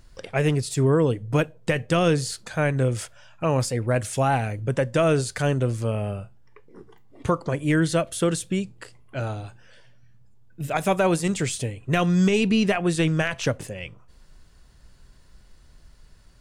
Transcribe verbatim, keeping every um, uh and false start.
I think it's too early, but that does kind of, I don't want to say red flag, but that does kind of uh, perk my ears up, so to speak. Uh, I thought that was interesting. Now, maybe that was a matchup thing.